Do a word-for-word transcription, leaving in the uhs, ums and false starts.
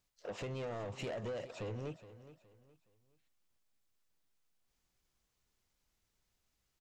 رافينيا في اداء، فاهمني؟